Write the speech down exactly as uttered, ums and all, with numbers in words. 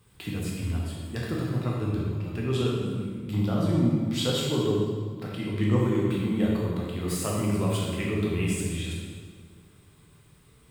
Likwidacji gimnazjum. Jak to tak naprawdę było? Dlatego, że gimnazjum przeszło do takiej obiegowej opinii jako taki rozsadnik zła wszelkiego, to miejsce, gdzie się